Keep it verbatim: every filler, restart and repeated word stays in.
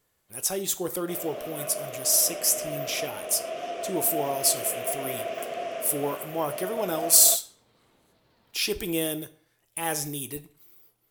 And that's how you score thirty-four points on just sixteen shots. two of four also from three for Mark. Everyone else chipping in as needed.